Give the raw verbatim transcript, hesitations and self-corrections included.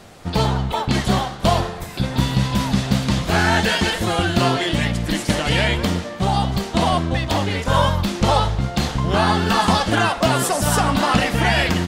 Världen är full av elektriska gäng. Pop, pop, pop, pop, pop. Alla har drabbats av samma refräng.